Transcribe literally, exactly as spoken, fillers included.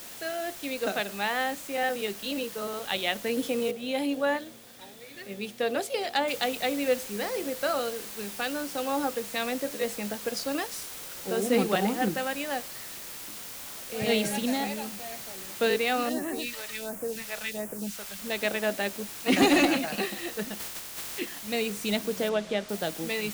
químico farmacia, bioquímico, hay harta ingenierías igual. He visto, no sé, sí, hay, hay, hay diversidad y de todo. En el fandom somos aproximadamente trescientas personas, entonces uh, igual es harta variedad. Eh, Medicina, podríamos, sí, podríamos hacer una carrera entre nosotros, la carrera otaku. Medicina, escucha igual que harto otaku. Medicina.